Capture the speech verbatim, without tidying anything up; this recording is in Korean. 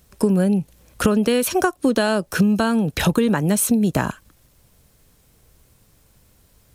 꿈은 그런데 생각보다 금방 벽을 만났습니다.